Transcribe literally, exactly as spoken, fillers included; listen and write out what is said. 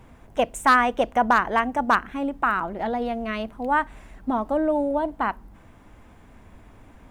เก็บทรายเก็บกระบะล้างกระบะให้หรือเปล่าหรืออะไรยังไงเพราะว่าหมอก็รู้ว่าแบบ